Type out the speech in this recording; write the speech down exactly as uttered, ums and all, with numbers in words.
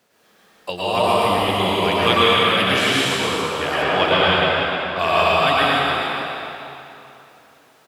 A lot of people, like, I I just prefer, yeah, what I uh, I